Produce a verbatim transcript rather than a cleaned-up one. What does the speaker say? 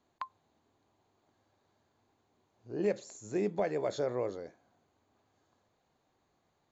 лепс заебали ваши рожи